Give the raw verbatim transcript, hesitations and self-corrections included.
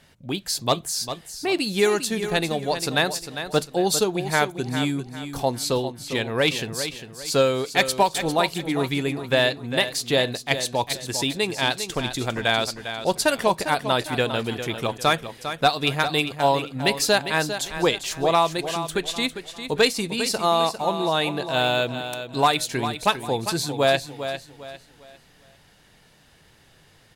weeks, months, months maybe a year maybe or two, year depending, or two, on what's depending announced, on what's announced. But also but we also have we the have new, the new console, console generations. generations. So, so Xbox, Xbox will likely be revealing likely their next-gen Xbox, Xbox this evening at twenty-two hundred hours, or ten o'clock at night if you don't know military clock time. That will be happening on Mixer and Twitch. What are Mixer and Twitch do? Well, basically, these are online um, live streaming platforms. This is where